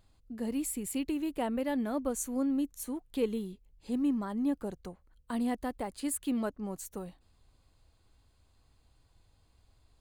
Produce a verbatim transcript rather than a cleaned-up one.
घरी CCTV. Camera न बसवून मी चूक केली हे मी मान्य करतो आणि आता त्याचीच किंमत मोजतोय.